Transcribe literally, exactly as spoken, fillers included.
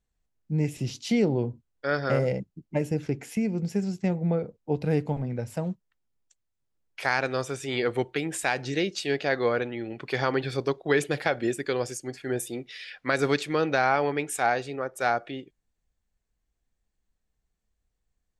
nesse estilo, Aham. é, mais reflexivo. Não sei se você tem alguma outra recomendação. Cara, nossa, assim, eu vou pensar direitinho aqui agora em um, porque realmente eu só tô com esse na cabeça, que eu não assisto muito filme assim. Mas eu vou te mandar uma mensagem no WhatsApp